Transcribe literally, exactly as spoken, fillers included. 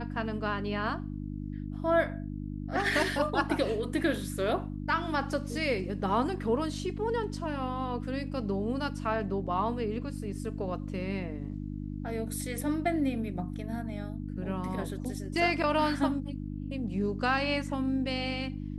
생각하는 거 아니야? 헐. 어떻게, 어떻게 하셨어요? 딱 맞췄지? 야, 나는 결혼 십오 년 차야. 그러니까 너무나 잘 너 마음을 읽을 수 있을 것 같아. 아, 역시 선배님이 맞긴 하네요. 어떻게 그럼 하셨지, 국제 진짜? 결혼 선배님, 육아의 선배,